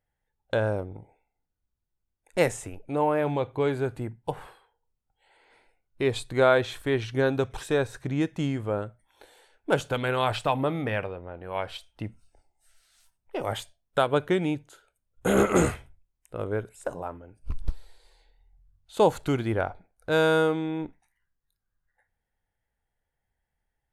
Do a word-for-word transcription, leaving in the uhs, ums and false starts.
Um, é assim, não é uma coisa tipo... Oh, este gajo fez ganda processo criativa. Mas também não acho que está uma merda, mano. Eu acho tipo... Eu acho que está bacanito. Estão a ver? Sei lá, mano. Só o futuro dirá. Um...